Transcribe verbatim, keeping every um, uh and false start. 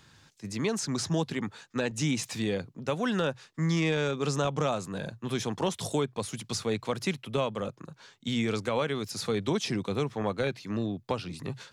деменции мы смотрим на действие довольно не разнообразное. Ну, то есть он просто ходит, по сути, по своей квартире туда-обратно и разговаривает со своей дочерью, которая помогает ему по жизни.